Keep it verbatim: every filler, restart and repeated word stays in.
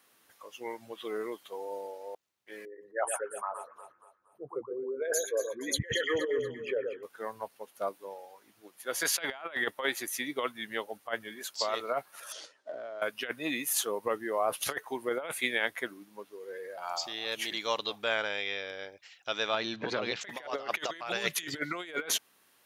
ecco, sul motore rotto e ha fermato. Comunque per il resto perché non ho portato i punti. La stessa gara che poi, se ti ricordi, il mio compagno di squadra, sì. eh, Gianni Rizzo, proprio a tre curve dalla fine anche lui il motore ha sì, e mi ricordo bene che aveva il motore esatto, che fumava da parecchio. Per noi adesso